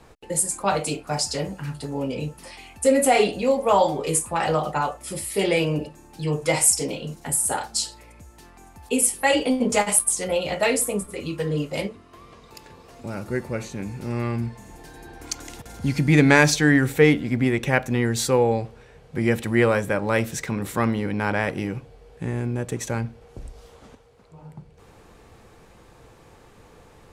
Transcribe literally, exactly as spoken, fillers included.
This is quite a deep question, I have to warn you. Dimite, your role is quite a lot about fulfilling your destiny as such. Is fate and destiny, are those things that you believe in? Wow, great question. Um, you could be the master of your fate, you could be the captain of your soul, but you have to realize that life is coming from you and not at you, and that takes time.